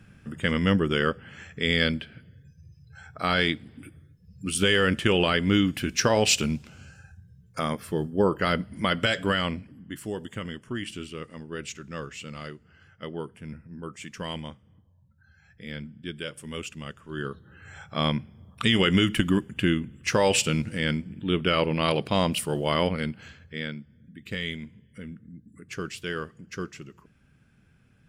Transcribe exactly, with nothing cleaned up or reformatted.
I became a member there, and I was there until I moved to Charleston uh, for work. I, my background before becoming a priest is a, I'm a registered nurse, and I, I worked in emergency trauma and did that for most of my career. Um, anyway, moved to to Charleston and lived out on Isle of Palms for a while, and and became a church there, Church of the